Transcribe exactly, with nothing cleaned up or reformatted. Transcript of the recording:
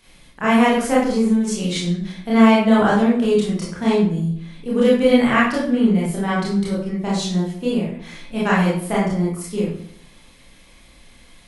I had accepted his invitation, and I had no other engagement to claim me. It would have been an act of meanness amounting to a confession of fear if I had sent an excuse.